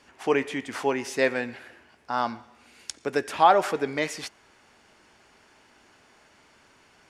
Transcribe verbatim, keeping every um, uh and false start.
forty-two to forty-seven. Um, but the title for the message